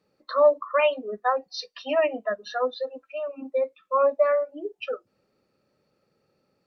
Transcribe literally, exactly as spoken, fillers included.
a tall crane without securing themselves and filmed it for their YouTube.